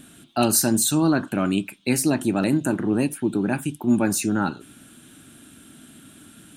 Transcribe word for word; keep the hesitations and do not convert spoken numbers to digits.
El sensor electrònic és l'equivalent al rodet fotogràfic convencional.